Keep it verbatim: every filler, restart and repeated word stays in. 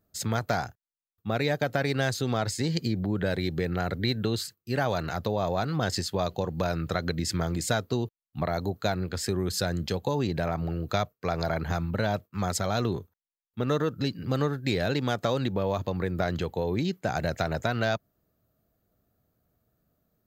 semata. Maria Katarina Sumarsih, ibu dari Bernardinus Irawan atau Wawan, mahasiswa korban tragedi Semanggi satu, meragukan keseriusan Jokowi dalam mengungkap pelanggaran H A M berat masa lalu. Menurut menurut dia, lima tahun di bawah pemerintahan Jokowi tak ada tanda-tanda